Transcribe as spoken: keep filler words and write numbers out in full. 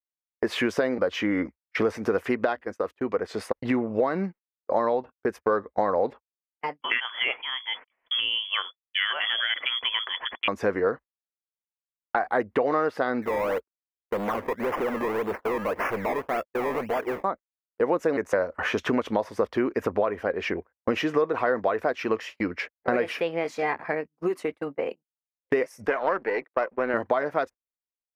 it's, she was saying that she, she listened to the feedback and stuff too, but it's just like, you won Arnold, Pittsburgh, Arnold. Sounds heavier. I, I don't understand the the market. Yes, they want to be a little bit forward, but the body fat, it wasn't body, it's not. Everyone's saying it's a, she's too much muscle stuff too. It's a body fat issue. When she's a little bit higher in body fat, she looks huge. And like, saying that yeah, her glutes are too big. They they are big, but when her body fat's